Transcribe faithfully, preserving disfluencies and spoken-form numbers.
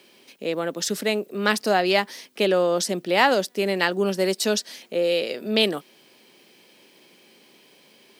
Eh, bueno, pues sufren más todavía que los empleados, tienen algunos derechos eh, menos.